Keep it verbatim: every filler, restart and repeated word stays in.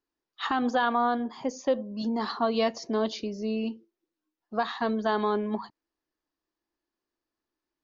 همزمان حس بی نهایت ناچیزی و همزمان محبت